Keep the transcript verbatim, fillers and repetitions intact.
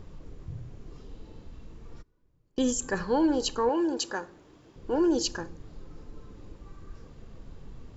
писька, умничка, умничка, умничка.